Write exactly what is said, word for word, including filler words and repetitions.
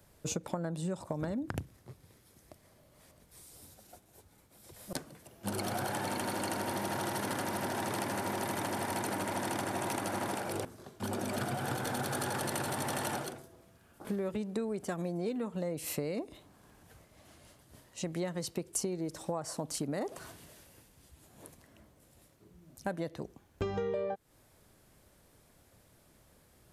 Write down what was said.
Je prends la mesure quand même. Le rideau est terminé, l'ourlet est fait. J'ai bien respecté les trois centimètres. À bientôt.